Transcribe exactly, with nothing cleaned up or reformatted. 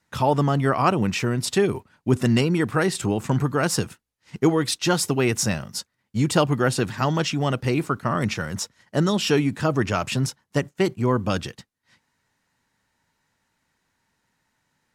Call them on your auto insurance too with the Name Your Price tool from Progressive. It works just the way it sounds. You tell Progressive how much you want to pay for car insurance, and they'll show you coverage options that fit your budget.